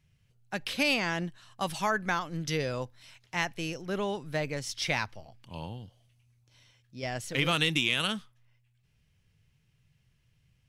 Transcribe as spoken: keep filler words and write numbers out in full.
a can of hard Mountain Dew at the Little Vegas Chapel. Oh. Yes. Avon, was- Indiana?